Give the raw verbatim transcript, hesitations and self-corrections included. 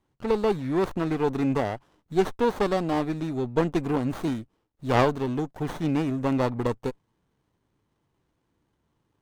ಮಕ್ಕಳೆಲ್ಲ U S ನಲ್ಲಿರೋದ್ರಿಂದ ಎಷ್ಟೋ ಸಲ ನಾವಿಲ್ಲಿ ಒಬ್ಬಂಟಿದ್ರು ಅನ್ಸಿ ಯಾವುದ್ರಲ್ಲೂ ಖುಷಿನೇ ಇಲ್ದಂಗಾಗ್ಬಿಡತ್ತೆ.